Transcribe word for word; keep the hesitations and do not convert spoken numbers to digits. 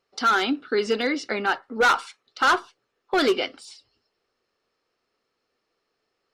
time, prisoners are not rough, tough hooligans.